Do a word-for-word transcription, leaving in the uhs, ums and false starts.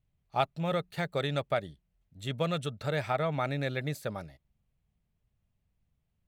ଆତ୍ମରକ୍ଷା କରି ନ ପାରି, ଜୀବନ ଯୁଦ୍ଧରେ ହାର ମାନିନେଲେଣି ସେମାନେ ।